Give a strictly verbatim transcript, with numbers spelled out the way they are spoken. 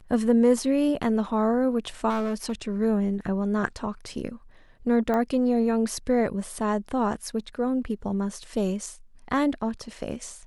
Of the misery and the horror which follow such a ruin I will not talk to you, nor darken your young spirit with sad thoughts which grown people must face, and ought to face.